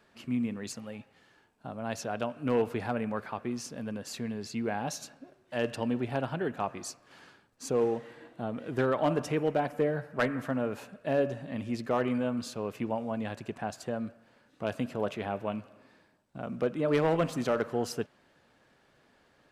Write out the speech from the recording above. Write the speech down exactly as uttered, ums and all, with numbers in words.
communion recently. Um, and I said, I don't know if we have any more copies. And then as soon as you asked, Ed told me we had one hundred copies. So um, they're on the table back there, right in front of Ed, and he's guarding them. So if you want one, you have to get past him. But I think he'll let you have one. Um, but yeah, we have a whole bunch of these articles that